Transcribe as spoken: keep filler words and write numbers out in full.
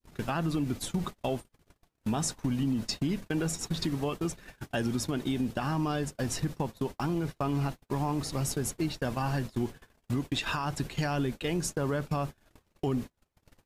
gerade so in Bezug auf Maskulinität, wenn das das richtige Wort ist. Also, dass man eben damals, als Hip-Hop so angefangen hat, Bronx, was weiß ich, da war halt so wirklich harte Kerle, Gangster-Rapper und